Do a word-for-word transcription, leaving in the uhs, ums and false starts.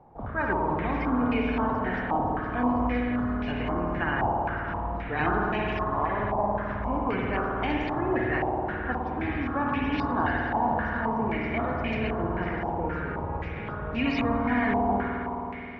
Credible is called as bulk and as one side. Ground effects are over effects and screen effects have truly revolutionized advertising and entertainment in public spaces. Use your hand